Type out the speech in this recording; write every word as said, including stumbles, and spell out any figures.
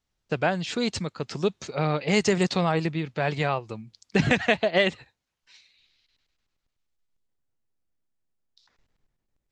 İşte ben şu eğitime katılıp e, E-Devlet onaylı bir belge aldım. E-